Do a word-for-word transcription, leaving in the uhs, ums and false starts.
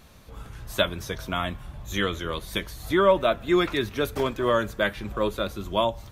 seven six nine, zero zero six zero. That Buick is just going through our inspection process as well.